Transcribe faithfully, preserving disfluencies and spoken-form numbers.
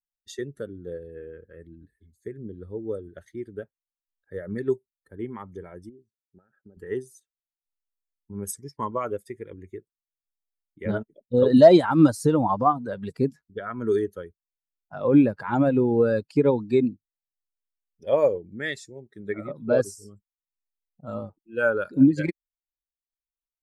مش أنت ال ال الفيلم اللي هو الأخير ده هيعمله كريم عبد العزيز مع أحمد عز، ما مثلوش مع بعض أفتكر قبل كده. لا يعني لو لا يا عم مثلوا مع بعض قبل كده. عملوا إيه طيب؟ أقول لك عملوا كيرة والجن. آه ماشي، ممكن ده جديد آه خالص. بس آه لا لا مش